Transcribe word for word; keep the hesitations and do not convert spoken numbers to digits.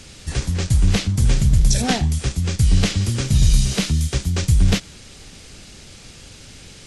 좋아요.